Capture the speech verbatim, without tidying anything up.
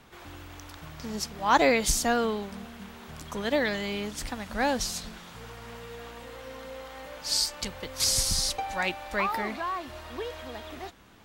This water is so glittery, it's kind of gross. Stupid sprite breaker.